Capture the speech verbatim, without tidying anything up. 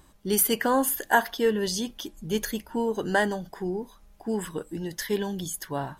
Les séquences archéologiques d'Étricourt-Manoncourt couvrent une très longue histoire.